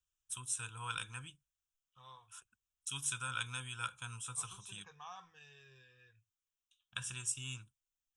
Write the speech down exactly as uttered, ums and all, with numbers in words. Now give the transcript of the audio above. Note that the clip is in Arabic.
سوتس اللي هو الأجنبي. اه. سوتس ده الأجنبي، لا كان اه مسلسل سوتس اللي خطير. كان معاه م- آسر ياسين.